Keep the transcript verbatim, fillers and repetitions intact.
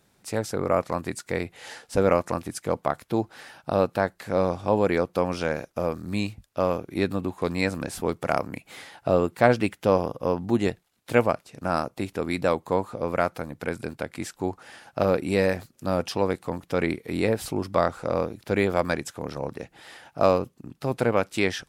Severoatlantickej, Severoatlantického paktu, tak hovorí o tom, že my jednoducho nie sme svojprávni. Každý, kto bude trvať na týchto výdavkoch, vrátane prezidenta Kisku, je človekom, ktorý je v službách, ktorý je v americkom žolde. To treba tiež